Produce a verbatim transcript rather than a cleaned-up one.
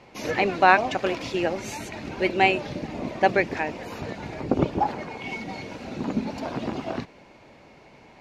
I'm back, Chocolate Hills, with my Dabber Cats.